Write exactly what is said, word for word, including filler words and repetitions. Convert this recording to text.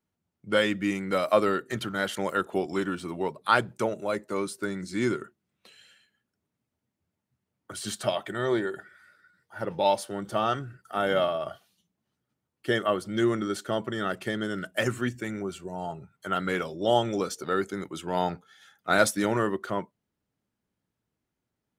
They being the other international air quote leaders of the world. I don't like those things either. I was just talking earlier. I had a boss one time. I uh, came, I was new into this company, and I came in and everything was wrong. And I made a long list of everything that was wrong. I asked the owner of a comp,